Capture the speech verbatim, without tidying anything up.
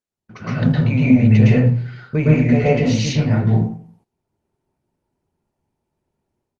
传统地域名镇，位于该镇西南部。